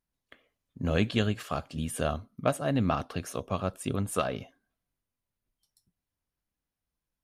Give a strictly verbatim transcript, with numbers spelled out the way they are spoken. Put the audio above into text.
Neugierig fragt Lisa, was eine Matrix-Operation sei.